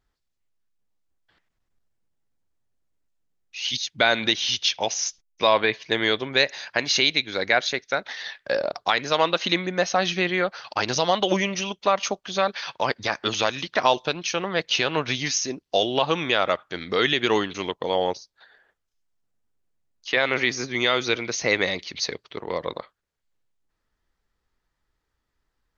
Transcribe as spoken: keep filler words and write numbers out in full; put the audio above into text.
Hiç ben de hiç asla beklemiyordum ve hani şey de güzel gerçekten. Ee, aynı zamanda film bir mesaj veriyor. Aynı zamanda oyunculuklar çok güzel. Ay, yani özellikle Al Pacino'nun ve Keanu Reeves'in, Allah'ım ya Rabbim, böyle bir oyunculuk olamaz. Keanu Reeves'i dünya üzerinde sevmeyen kimse yoktur bu arada.